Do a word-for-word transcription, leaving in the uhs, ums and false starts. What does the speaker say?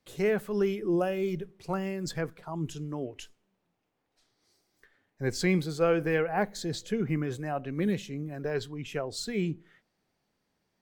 carefully laid plans have come to naught. And it seems as though their access to him is now diminishing, and as we shall see,